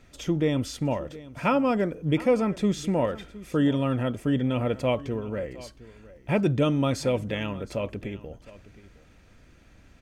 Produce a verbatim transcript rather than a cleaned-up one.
Too damn smart. How am I gonna, because I'm too smart for you to learn how to, for you to know how to talk to a raise. I had to dumb myself down to talk to people.